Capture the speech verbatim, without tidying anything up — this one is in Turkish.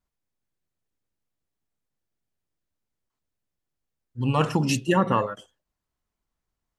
Bunlar çok ciddi hatalar.